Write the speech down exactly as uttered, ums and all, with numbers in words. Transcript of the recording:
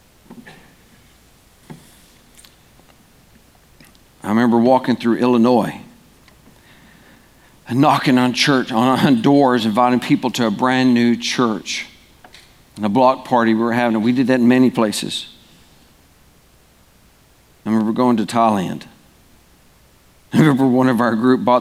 I remember walking through Illinois and knocking on church, on doors, inviting people to a brand new church and a block party we were having. We did that in many places. I remember going to Thailand. I remember one of our group bought